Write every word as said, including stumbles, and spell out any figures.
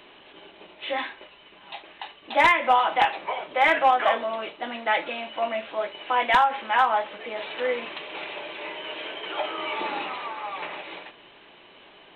Dad bought that. Dad bought that movie. I mean that game for me for like five dollars from Allies for P S three.